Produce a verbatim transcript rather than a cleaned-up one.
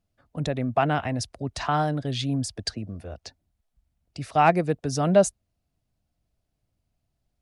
unter dem Banner eines brutalen Regimes betrieben wird. Die Frage wird besonders